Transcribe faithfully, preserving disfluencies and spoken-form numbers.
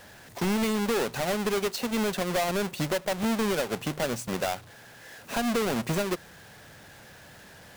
국민의힘도 당원들에게 책임을 전가하는 비겁한 행동이라고 비판했습니다. 한동훈 비상대